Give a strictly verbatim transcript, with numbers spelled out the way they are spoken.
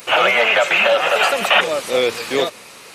Evet, yok.